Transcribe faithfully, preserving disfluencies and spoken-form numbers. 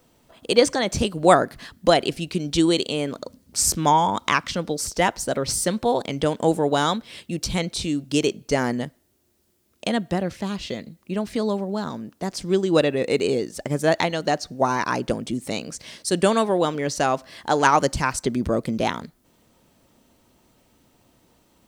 It is going to take work, but if you can do it in small, actionable steps that are simple and don't overwhelm, you tend to get it done in a better fashion. You don't feel overwhelmed. That's really what it, it is, because I know that's why I don't do things. So don't overwhelm yourself. Allow the task to be broken down.